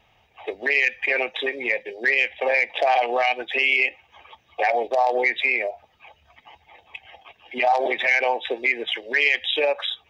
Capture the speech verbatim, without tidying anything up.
the red Pendleton. He had the red flag tied around his head. That was always him. He always had on some either some red chucks